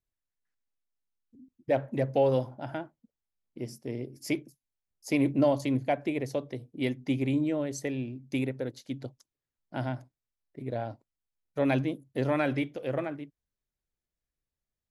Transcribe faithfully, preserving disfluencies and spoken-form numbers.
de, de apodo, ajá. Este, sí, sí, no, significa tigresote. Y el tigriño es el tigre, pero chiquito. Ajá, tigrado. Ronaldi, es Ronaldito, es Ronaldito.